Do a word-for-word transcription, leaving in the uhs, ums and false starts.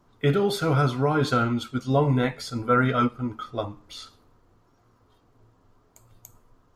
It also has rhizomes with long necks and very open clumps.